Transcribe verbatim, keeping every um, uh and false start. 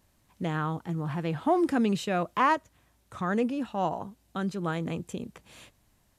now, and we'll have a homecoming show at Carnegie Hall on July nineteenth.